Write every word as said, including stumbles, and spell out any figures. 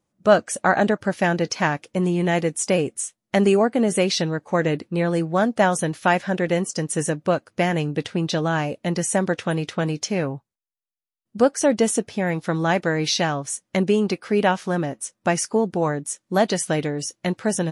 books are under profound attack in the United States, and the organization recorded nearly one thousand five hundred instances of book banning between July and December twenty twenty-two. Books are disappearing from library shelves and being decreed off limits by school boards, legislators, and prison